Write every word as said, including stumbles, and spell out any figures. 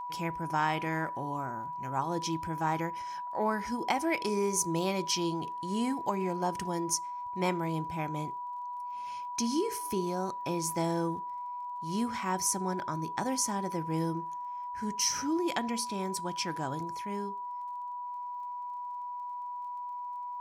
care provider or neurology provider, or whoever is managing you or your loved one's memory impairment, do you feel as though you have someone on the other side of the room who truly understands what you're going through?